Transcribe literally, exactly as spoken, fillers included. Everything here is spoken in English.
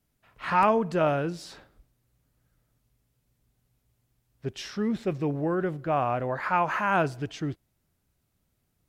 How does the truth of the Word of God, or how has the truth